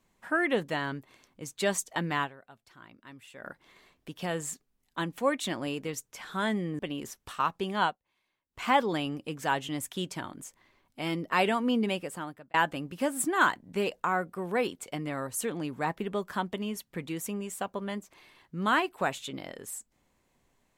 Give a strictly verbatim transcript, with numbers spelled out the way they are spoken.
herd of them is just a matter of time, I'm sure. Because unfortunately, there's tons of companies popping up peddling exogenous ketones. And I don't mean to make it sound like a bad thing, because it's not. They are great, and there are certainly reputable companies producing these supplements. My question is,